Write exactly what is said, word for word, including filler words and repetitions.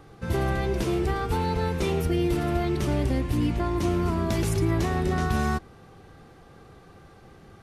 And think of all the things we learned were the people who